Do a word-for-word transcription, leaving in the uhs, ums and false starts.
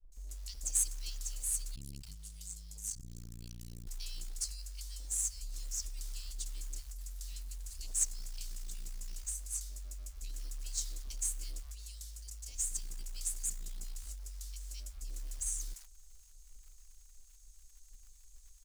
Anticipating significant results, it will aim to enhance user engagement and comply with flexible energy requests. Our vision extends beyond testing the business model for effectiveness.